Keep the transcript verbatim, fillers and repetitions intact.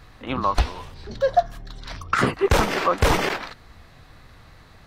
Io lo so.